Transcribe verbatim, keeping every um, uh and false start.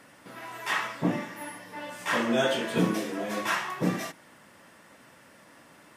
Come natural to me, man.